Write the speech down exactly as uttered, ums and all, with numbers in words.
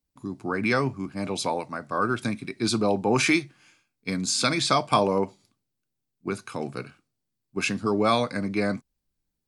Group Radio, who handles all of my barter. Thank you to Isabel Boshi in sunny Sao Paulo with COVID. Wishing her well, and again,